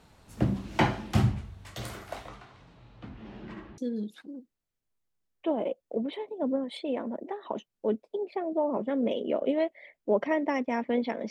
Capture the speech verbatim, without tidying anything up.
制服，对，我不确定有没有信仰团，但好像我印象中好像没有，因为我看大家分享的